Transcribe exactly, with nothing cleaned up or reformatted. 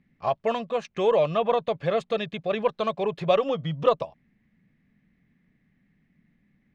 ଆପଣଙ୍କ ଷ୍ଟୋର ଅନବରତ ଫେରସ୍ତ ନୀତି ପରିବର୍ତ୍ତନ କରୁଥିବାରୁ ମୁଁ ବିବ୍ରତ।